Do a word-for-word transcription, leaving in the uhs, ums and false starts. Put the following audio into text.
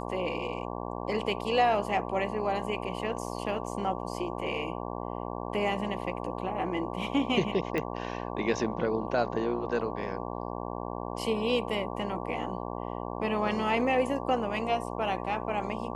este, el tequila, o sea, por eso igual así de que shots, shots, no, pues sí, te, te hacen efecto, claramente. Y que sin preguntarte, yo mismo te noquean. Sí, te, te noquean. Pero bueno, ahí me avisas cuando vengas para acá, para México.